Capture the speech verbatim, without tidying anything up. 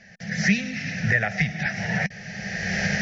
Fin de la cita.